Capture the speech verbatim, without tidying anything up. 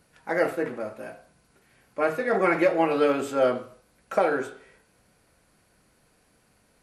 I got to think about that. But I think I'm going to get one of those uh, cutters